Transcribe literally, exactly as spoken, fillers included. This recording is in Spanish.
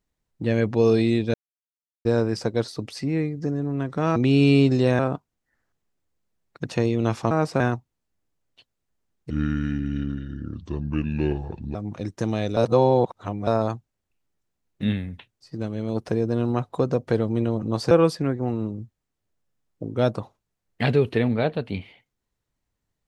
Ya me puedo ir a la idea de sacar subsidio y tener una casa, familia, ¿cachai? Una familia, Y también lo, lo- el tema de las dos, jamás. Mm. Sí, también me gustaría tener mascotas, pero a mí no, no sé perro, sino que un, un gato. Ah, ¿te gustaría un gato a ti?